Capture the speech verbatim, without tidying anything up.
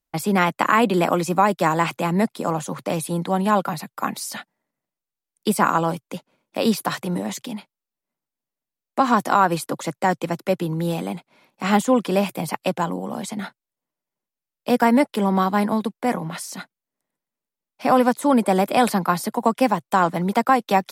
sinä, että äidille olisi vaikeaa lähteä mökkiolosuhteisiin tuon jalkansa kanssa. Isä aloitti ja istahti myöskin. Pahat aavistukset täyttivät Pepin mielen ja hän sulki lehtensä epäluuloisena. Ei kai mökkilomaa vain oltu perumassa. He olivat suunnitelleet Elsan kanssa koko kevättalven, mitä kaikkea